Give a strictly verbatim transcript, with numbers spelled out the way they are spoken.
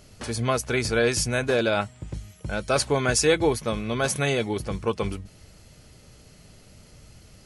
Vismaz trīs reizes nedēļā. Tas, ko mēs iegūstam, nu mēs neiegūstam, protams,